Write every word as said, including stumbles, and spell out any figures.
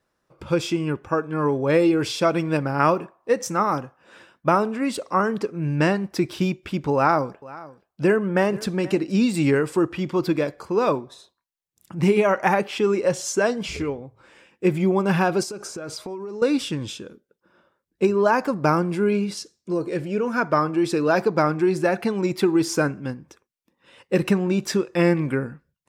pushing your partner away or shutting them out. It's not. Boundaries aren't meant to keep people out. They're meant to make it easier for people to get close. They are actually essential if you want to have a successful relationship. A lack of boundaries, look, if you don't have boundaries, a lack of boundaries, that can lead to resentment. It can lead to anger.